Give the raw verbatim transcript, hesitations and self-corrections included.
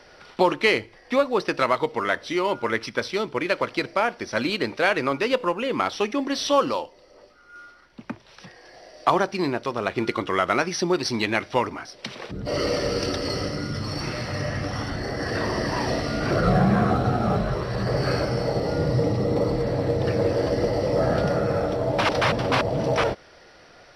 ¿Por qué? Yo hago este trabajo por la acción, por la excitación, por ir a cualquier parte, salir, entrar, en donde haya problemas. Soy hombre solo. Ahora tienen a toda la gente controlada. Nadie se mueve sin llenar formas.